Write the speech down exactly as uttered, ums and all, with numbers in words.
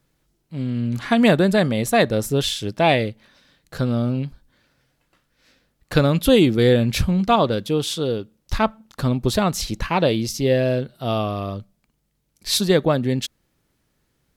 嗯，汉密尔顿在梅赛德斯时代可能可能最为人称道的就是他可能不像其他的一些呃世界冠军